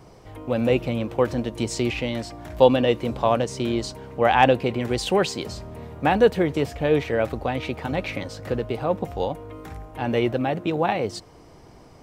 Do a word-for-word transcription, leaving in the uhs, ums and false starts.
When making important decisions, formulating policies, or allocating resources, mandatory disclosure of Guanxi connections could be helpful, and it might be wise.